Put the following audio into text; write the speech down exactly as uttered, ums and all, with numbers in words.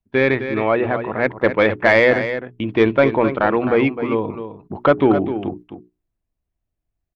Teres, no vayas a correr, te puedes caer. Intenta encontrar un vehículo. Busca tu, tu,